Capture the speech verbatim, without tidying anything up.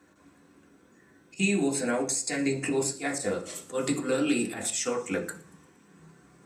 He was an outstanding close catcher, particularly at short leg.